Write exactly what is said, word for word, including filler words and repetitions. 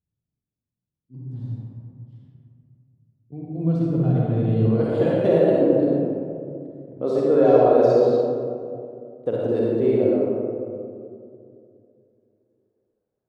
Un un osito Harry, le diría yo. Vasito de agua de esos. Te tendría, ¿no?